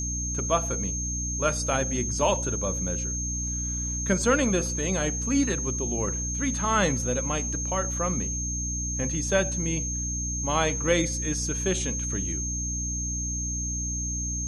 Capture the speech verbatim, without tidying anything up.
to buffet me, lest I be exalted above measure. Concerning this thing I pleaded with the Lord three times that it might depart from me. And he said to me, My grace is sufficient for you,